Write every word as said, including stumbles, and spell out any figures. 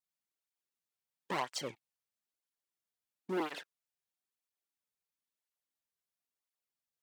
Pace. Mir.